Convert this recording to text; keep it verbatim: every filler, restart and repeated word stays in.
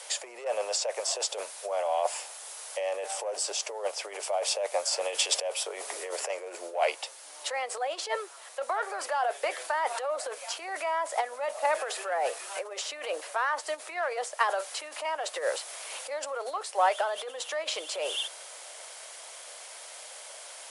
feed in, and the second system went off, and it floods the store in three to five seconds, and it's just absolutely, everything goes white. Translation? The burglars got a big fat dose of tear gas and red pepper spray. It was shooting fast and furious out of two canisters. Here's what it looks like on a demonstration tape.